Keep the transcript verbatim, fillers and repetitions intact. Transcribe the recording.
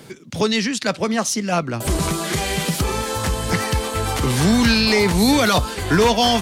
Prenez juste la première syllabe. Voulez-vous ? Alors, Laurent